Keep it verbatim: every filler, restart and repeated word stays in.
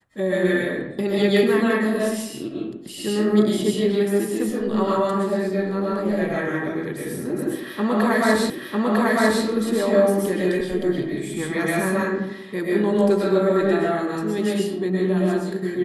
Ee, hani yakın arkadaşının bir işe girmesi bunun avantajlarından da yararlanabilirsiniz. Ama karşı ama karşılıklı şey olması gerekiyor gibi düşünüyorum. Yani sen e, bu noktada böyle davrandın ve işte beni birazcık